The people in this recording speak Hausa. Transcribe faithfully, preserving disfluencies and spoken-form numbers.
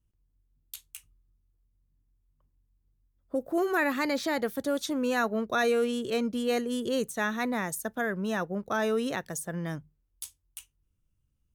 Hukumar Hana Sha da Fataucin Miyagun ƙwayoyi (N D L E A) ta hana safarar miyagun ƙwayoyi a ƙasar nan.